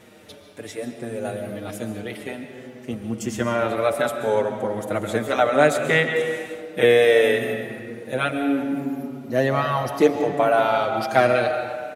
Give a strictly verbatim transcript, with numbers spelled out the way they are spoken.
presidente de la Denominación de Origen. En fin, muchísimas gracias por, por vuestra presencia. La verdad es que eh, eran, ya llevábamos tiempo para buscar